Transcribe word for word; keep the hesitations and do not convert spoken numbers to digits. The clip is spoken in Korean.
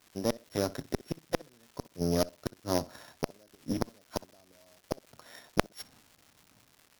근데 제가 그때 피드백을 했거든요. 그래서 만약에 이번에 간다면 꼭